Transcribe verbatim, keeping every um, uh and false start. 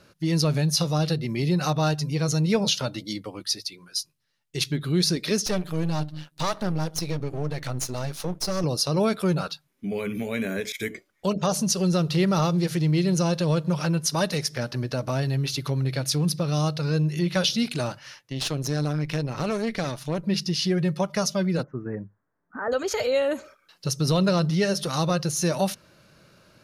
wie Insolvenzverwalter die Medienarbeit in ihrer Sanierungsstrategie berücksichtigen müssen. Ich begrüße Christian Grönert, Partner im Leipziger Büro der Kanzlei Vogt Salos. Hallo, Herr Grönert. Moin, moin, Herr Halsstück. Und passend zu unserem Thema haben wir für die Medienseite heute noch eine zweite Expertin mit dabei, nämlich die Kommunikationsberaterin Ilka Stiegler, die ich schon sehr lange kenne. Hallo Ilka, freut mich, dich hier über den Podcast mal wiederzusehen. Hallo Michael. Das Besondere an dir ist, du arbeitest sehr oft